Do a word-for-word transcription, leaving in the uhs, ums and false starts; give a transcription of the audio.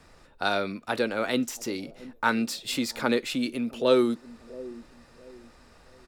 um, I don't know, entity, and she's kind of, she implodes